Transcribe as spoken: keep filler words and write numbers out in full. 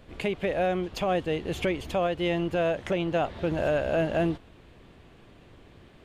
Keep it um, tidy, the streets tidy and uh, cleaned up, and, uh, and